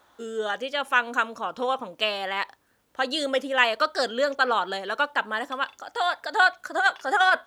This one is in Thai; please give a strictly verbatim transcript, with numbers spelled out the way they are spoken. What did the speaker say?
เอือที่จะฟังคำขอโทษของแกแล้วพอยืมไปทีไรก็เกิดเรื่องตลอดเลยแล้วก็กลับมาได้คำว่าขอโทษขอโทษขอโทษขอโทษ